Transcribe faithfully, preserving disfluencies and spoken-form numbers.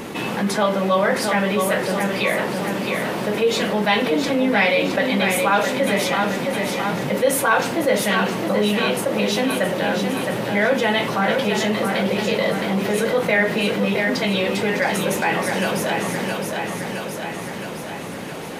until the lower extremity symptoms appear. The patient will then continue writing, but in a slouched position. If this slouched position alleviates the patient's symptoms, neurogenic claudication is indicated, and physical therapy may continue to address the spinal stenosis.